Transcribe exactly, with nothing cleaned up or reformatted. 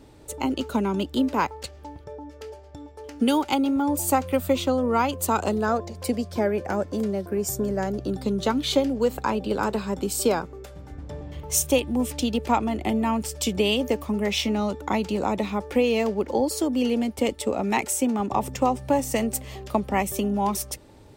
and economic impact. No animal sacrificial rites are allowed to be carried out in Negeri Sembilan in conjunction with Aidiladha this year. State Mufti Department announced today the Congressional Aidiladha prayer would also be limited to a maximum of twelve persons comprising mosques